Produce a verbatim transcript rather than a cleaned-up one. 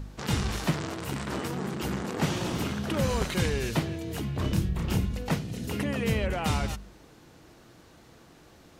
Turkey. Clear out.